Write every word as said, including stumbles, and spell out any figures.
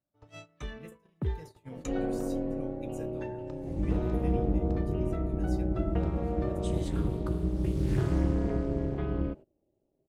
L'esterification du cyclohexanol ou bien des dérivés utilisés commercialement.